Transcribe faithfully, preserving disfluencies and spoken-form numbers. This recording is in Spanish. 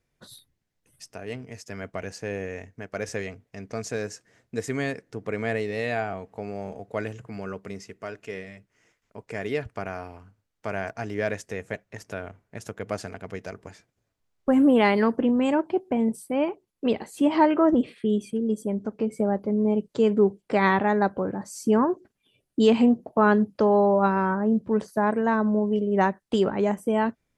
Está bien, este me parece, me parece bien. Entonces, decime tu primera idea o cómo, o cuál es como lo principal que, o que harías para, para aliviar este, fe- esta, esto que pasa en la capital, pues. Pues mira, en lo primero que pensé, mira, si es algo difícil y siento que se va a tener que educar a la población y es en cuanto a impulsar la movilidad activa, ya sea